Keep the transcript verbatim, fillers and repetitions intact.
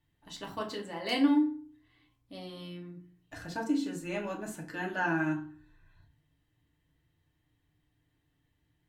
ההשלכות של זה עלינו. חשבתי שזה יהיה מאוד מסקרן ל...